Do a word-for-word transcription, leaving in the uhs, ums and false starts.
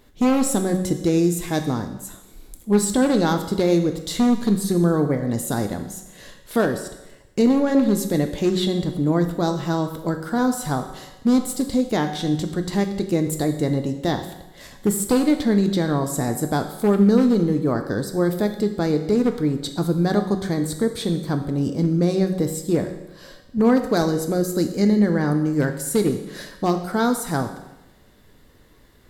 Here are some of today's headlines. We're starting off today with two consumer awareness items. First, anyone who's been a patient of Northwell Health or Crouse Health needs to take action to protect against identity theft. The state attorney general says about four million New Yorkers were affected by a data breach of a medical transcription company in May of this year. Northwell is mostly in and around New York City, while Crouse Health